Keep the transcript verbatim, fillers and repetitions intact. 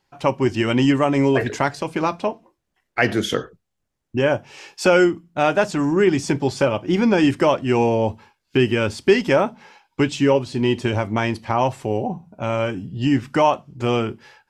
laptop with you, and are you running all of your tracks off your laptop? I do, sir. Yeah. So uh, that's a really simple setup. Even though you've got your bigger speaker, which you obviously need to have mains power for, uh, you've got the